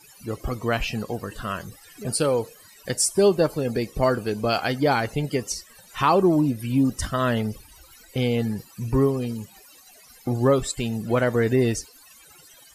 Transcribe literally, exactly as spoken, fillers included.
your progression over time. Yeah. And so it's still definitely a big part of it. But I, yeah, I think it's how do we view time in brewing, roasting, whatever it is,